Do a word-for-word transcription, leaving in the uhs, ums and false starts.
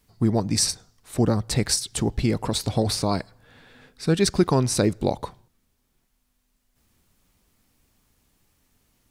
we want this footer text to appear across the whole site. So just click on Save Block.